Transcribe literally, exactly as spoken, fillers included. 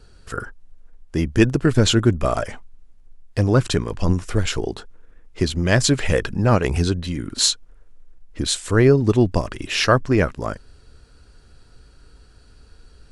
They bid the professor goodbye and left him upon the threshold, his massive head nodding his adieus, his frail little body sharply outlined.